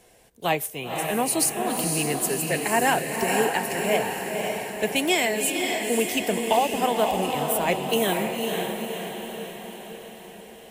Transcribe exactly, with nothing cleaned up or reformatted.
life things and also small inconveniences that add up day after day. The thing is, when we keep them all bottled up on the inside and